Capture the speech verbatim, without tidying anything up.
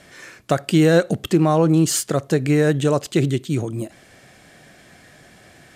tak je optimální strategie dělat těch dětí hodně.